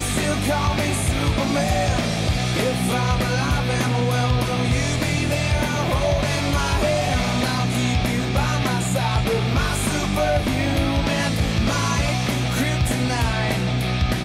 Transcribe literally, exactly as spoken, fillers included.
Still call me Superman. If I'm alive and well, will you be there holding my hand? I'll keep you by my side, but my superhuman might be kryptonite.